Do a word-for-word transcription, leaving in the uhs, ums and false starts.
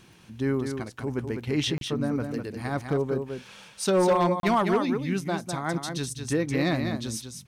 do as kind of COVID vacation for them if they didn't have COVID. So, um, you know, I really used that time to just dig in and just